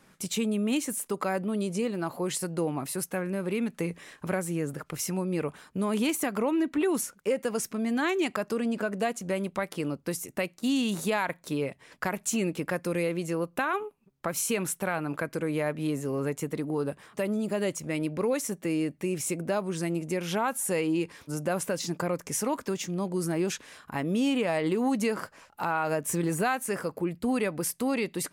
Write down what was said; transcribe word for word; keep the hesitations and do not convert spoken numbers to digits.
В течение месяца только одну неделю находишься дома, а все остальное время ты в разъездах по всему миру. Но есть огромный плюс. Это воспоминания, которые никогда тебя не покинут. То есть такие яркие картинки, которые я видела там, по всем странам, которые я объездила за те три года, то они никогда тебя не бросят, и ты всегда будешь за них держаться, и за достаточно короткий срок ты очень много узнаешь о мире, о людях, о цивилизациях, о культуре, об истории. То есть